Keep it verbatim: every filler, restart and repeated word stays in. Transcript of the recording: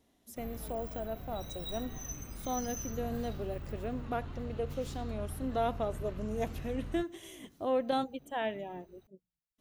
Seni sol tarafa atarım. Sonra fili önüne bırakırım. Baktım bir de koşamıyorsun, daha fazla bunu yaparım. Oradan biter yani.